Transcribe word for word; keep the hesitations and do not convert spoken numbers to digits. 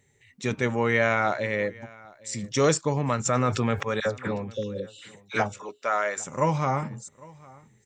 Yo te voy a, eh, si yo escojo manzana, tú me podrías preguntar, ¿la fruta es roja?